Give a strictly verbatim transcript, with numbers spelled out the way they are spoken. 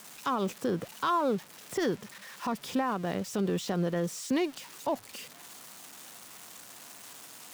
alltid, alltid ha kläder som du känner dig snygg och